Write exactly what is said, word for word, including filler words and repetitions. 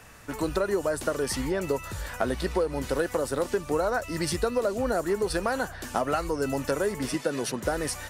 Al contrario, va a estar recibiendo al equipo de Monterrey para cerrar temporada y visitando Laguna, abriendo semana. Hablando de Monterrey, visitan los Sultanes